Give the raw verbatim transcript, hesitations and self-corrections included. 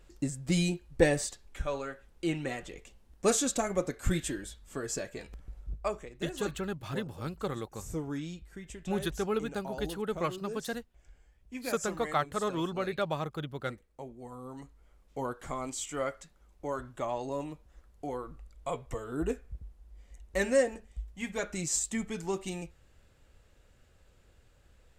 is the best color in Magic. Let's just talk about the creatures for a second. Okay, there's like jone bhari bhayankar loko. Three creature types. Mu jetebole bi tanku kichi gote prashna pachare. So tanko kathar rule body ta bahar kari pokan. A worm or a construct or a golem or a bird. And then you've got these stupid looking